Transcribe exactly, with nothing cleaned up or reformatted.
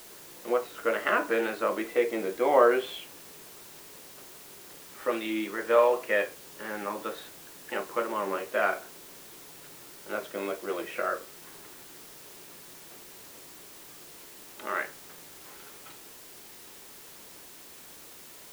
And what's going to happen is I'll be taking the doors from the Revell kit and I'll just, you know, put them on like that. And that's going to look really sharp. Alright.